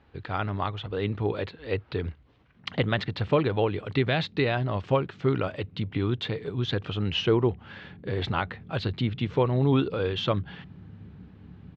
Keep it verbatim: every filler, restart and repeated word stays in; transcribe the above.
Karen og Markus har været inde på, at, at, at man skal tage folk alvorligt. Og det værste, det er, når folk føler, at de bliver udtaget, udsat for sådan en pseudo-snak. Altså, de, de får nogen ud, øh, som